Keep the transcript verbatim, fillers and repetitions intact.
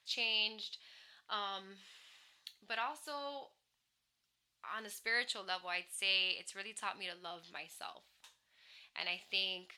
changed. Um, but also on a spiritual level, I'd say it's really taught me to love myself. And I think